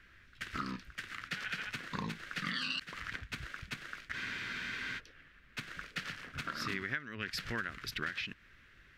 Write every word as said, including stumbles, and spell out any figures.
See, we haven't really explored out this direction.